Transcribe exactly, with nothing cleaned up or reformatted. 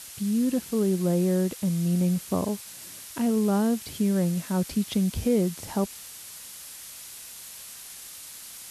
beautifully layered and meaningful. I loved hearing how teaching kids helped